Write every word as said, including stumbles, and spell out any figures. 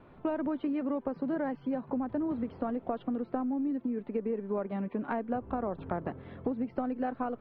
Ular bo'yicha Yevropa sudi Rossiya hukumatini o'zbekistonlik qochqin Rustam Mo'minovning yurtiga berib yuborgani uchun ayblab qaror chiqardi. O'zbekistonliklar xalq